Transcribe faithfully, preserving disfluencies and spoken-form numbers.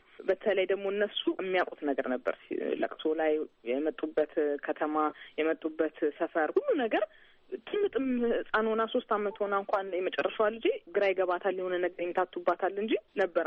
በተለይ ደግሞ እነሱ የሚያውቁት ነገር ነበር። ለቅሶ ላይ የመጡበት ከተማ የመጡበት ሰፈር ሁሉ ነገር ትምጥም ህጻን ሆና ሶስት አመት ሆና እንኳን የመጨረሻዋ ልጅ ግራ ይገባታል የሆነ ነገር ይንታቱባታል እንጂ ነበር